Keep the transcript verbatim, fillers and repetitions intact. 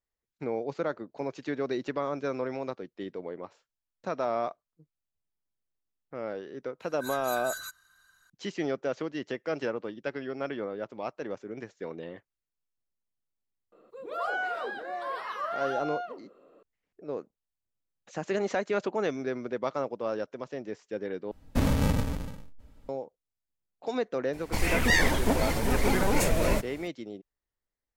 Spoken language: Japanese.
のおそらくこの地球上で一番安全な乗り物だと言っていいと思います。ただ、はい、えっと、ただまあ、機種によっては正直欠陥値だろうと言いたくなるようなやつもあったりはするんですよね。はい、あの、のさすがに最近はそこででバカなことはやってませんでしたけれど、コメット連続墜落というのは、デメージに